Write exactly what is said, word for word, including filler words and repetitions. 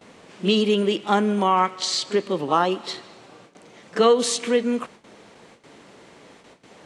meeting the unmarked strip of light, ghost-ridden